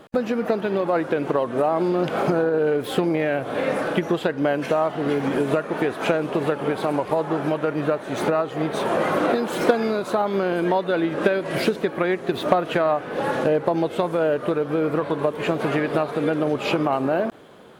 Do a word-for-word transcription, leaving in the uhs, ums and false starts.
Będziemy kontynuowali ten program w sumie w kilku segmentach. W zakupie sprzętu, w zakupie samochodów, modernizacji strażnic. Więc ten sam model i te wszystkie projekty wsparcia pomocowe, które były w roku dwa tysiące dziewiętnastym, będą utrzymane.